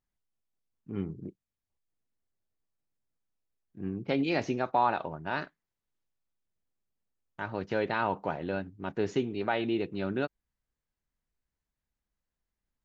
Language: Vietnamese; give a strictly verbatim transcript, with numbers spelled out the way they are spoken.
Ừ. Ừ. Thế anh nghĩ là Singapore là ổn đó. Tha hồ chơi tha hồ quẩy luôn, mà từ Sing thì bay đi được nhiều nước.